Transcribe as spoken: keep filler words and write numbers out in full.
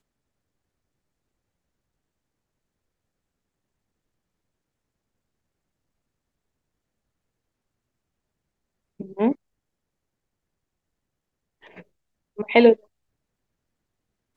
مهم. حلو ده.